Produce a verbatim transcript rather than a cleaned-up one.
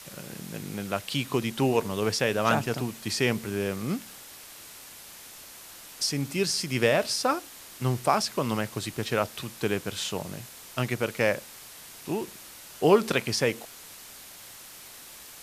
eh, nella Kiko di turno, dove sei davanti certo. a tutti sempre, mh, sentirsi diversa non fa secondo me così piacere a tutte le persone, anche perché tu oltre che sei